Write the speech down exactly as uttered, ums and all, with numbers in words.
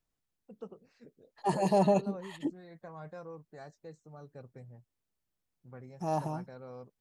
तो तड़का मतलब वही जिसमें टमाटर और प्याज का इस्तेमाल करते हैं। बढ़िया से हाँ हाँ। टमाटर और